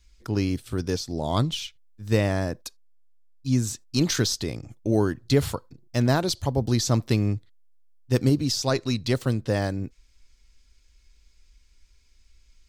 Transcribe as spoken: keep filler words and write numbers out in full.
for this launch that is interesting or different. And that is probably something that may be slightly different than